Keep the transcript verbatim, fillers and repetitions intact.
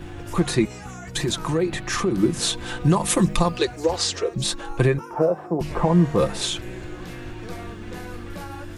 critiqued his great truths, not from public rostrums, but in personal converse.